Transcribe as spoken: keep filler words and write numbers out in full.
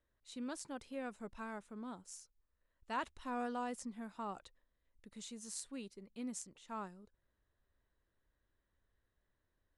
She must not hear of her power from us. That power lies in her heart, because she's a sweet and innocent child.